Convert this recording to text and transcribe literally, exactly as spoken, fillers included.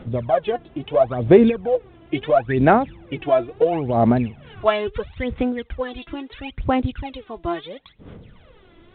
the budget, it was available, it was enough, it was all of our money. While processing the twenty twenty-three twenty twenty-four budget,